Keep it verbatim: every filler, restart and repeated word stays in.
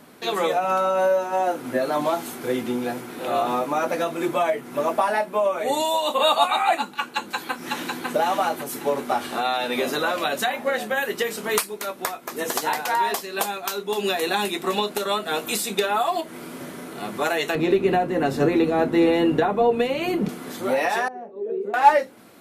Si uh, di alam mo, trading lang. Uh, mga taga-Boulevard, mga palad boy. Salamat sa suporta. Ah, nagkasalamat. Sa Fresh Band, i-check sa Facebook na po. Yes, yeah. Ilang album nga, ilang i-promote karon ang Isigaw. Ah, para itagilikin natin ang sariling atin Davao Made. Yeah, right.